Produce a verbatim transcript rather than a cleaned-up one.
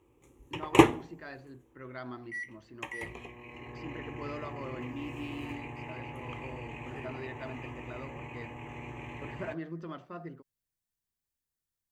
no hago la música desde el programa mismo, sino que siempre que puedo lo hago en MIDI, ¿sabes? O, o conectando directamente el teclado, porque, porque para mí es mucho más fácil.